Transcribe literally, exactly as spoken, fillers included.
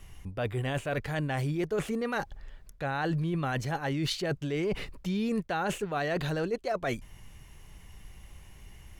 बघण्यासारखा नाहीये तो सिनेमा. काल मी माझ्या आयुष्यातले तीन तास वाया घालवले त्यापायी.